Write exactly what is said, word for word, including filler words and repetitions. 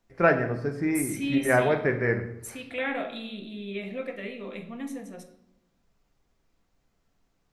extraña, no sé si, si Sí, me hago sí, entender. sí, claro, y, y es lo que te digo, es una sensación